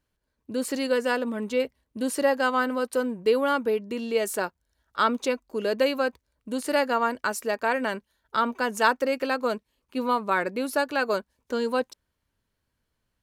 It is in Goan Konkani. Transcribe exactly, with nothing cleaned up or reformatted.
दुसरी गजाल म्हणजे दुसऱ्या गांवांन वचोन देवळां भेट दिल्ली आसा आमचें कुलदैवत दुसऱ्या गांवांन आसल्या कारणान आमकां जात्रेक लागोन किंवा वाडदिवसाक लागोन थंय वच